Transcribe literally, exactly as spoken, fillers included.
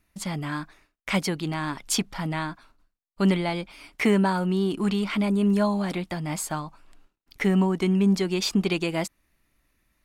자나 가족이나 지파나 오늘날 그 마음이 우리 하나님 여호와를 떠나서 그 모든 민족의 신들에게 가